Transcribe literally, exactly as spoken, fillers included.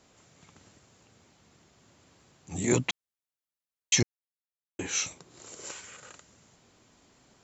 ютуб